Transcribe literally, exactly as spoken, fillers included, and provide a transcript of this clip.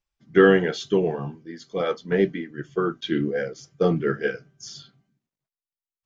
During a storm, these clouds may be referred to as thunderheads.